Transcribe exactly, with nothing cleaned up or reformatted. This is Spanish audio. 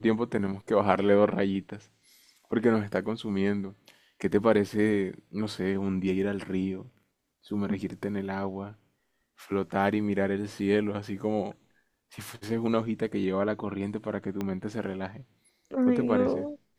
tiempo tenemos que bajarle dos rayitas porque nos está consumiendo. ¿Qué te parece, no sé, un día ir al río, sumergirte en el agua, flotar y mirar el cielo, así como si fueses una hojita que lleva la corriente para que tu mente se relaje? ¿No Ay, te parece? no.